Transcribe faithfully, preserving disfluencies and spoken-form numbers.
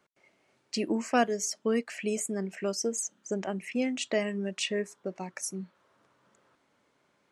Die Ufer des ruhig fließenden Flusses sind an vielen Stellen mit Schilf bewachsen.